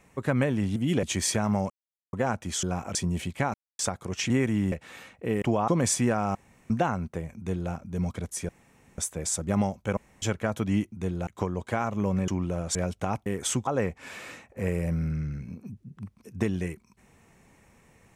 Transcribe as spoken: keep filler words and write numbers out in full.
cammelli vile ci siamo interrogati sulla significato sacro cieri e come sia Dante della democrazia stessa. Abbiamo però cercato di del, collocarlo nel, sulla realtà e su quale ehm, delle